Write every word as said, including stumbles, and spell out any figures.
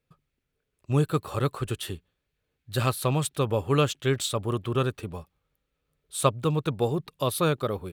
ମୁଁ ଏକ ଘର ଖୋଜୁଛି ଯାହା ସମସ୍ତ ବହୁଳ ଷ୍ଟ୍ରିଟ୍ ସବୁରୁ ଦୂରରେ ଥିବ। ଶବ୍ଦ ମୋତେ ବହୁତ ଅସହ୍ୟକର ହୁଏ।